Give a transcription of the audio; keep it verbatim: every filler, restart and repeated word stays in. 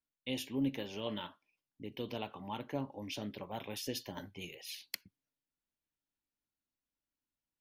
És l'única zona de tota la comarca on s'han trobat restes tan antigues.